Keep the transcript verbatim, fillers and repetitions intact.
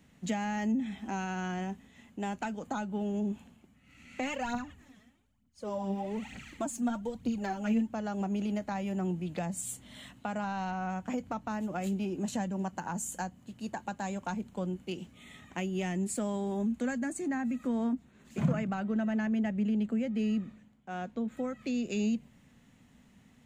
dyan uh, na tago-tagong pera. So, mas mabuti na ngayon pa lang mamili na tayo ng bigas para kahit papano ay hindi masyadong mataas at kikita pa tayo kahit konti. Ayan. So, tulad ng sinabi ko, ito ay bago naman namin nabili ni Kuya Dave, uh, two forty-eight.